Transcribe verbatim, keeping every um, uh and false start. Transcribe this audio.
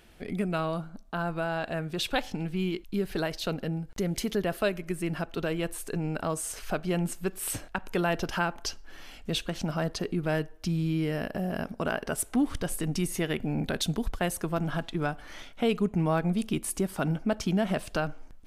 Genau, aber äh, wir sprechen, wie ihr vielleicht schon in dem Titel der Folge gesehen habt oder jetzt in, aus Fabiennes Witz abgeleitet habt. Wir sprechen heute über die äh, oder das Buch, das den diesjährigen Deutschen Buchpreis gewonnen hat, über Hey, guten Morgen, wie geht's dir von Martina Hefter.